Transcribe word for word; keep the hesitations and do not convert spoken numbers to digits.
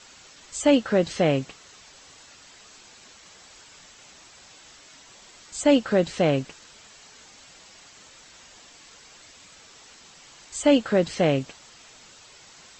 Sacred fig. Sacred fig. Sacred fig.